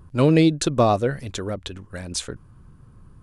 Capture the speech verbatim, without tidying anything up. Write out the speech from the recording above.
"No need to bother," interrupted Ransford.